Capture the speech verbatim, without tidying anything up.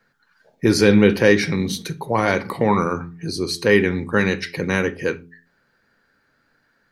His invitations to Quiet Corner, his estate in Greenwich, Connecticut.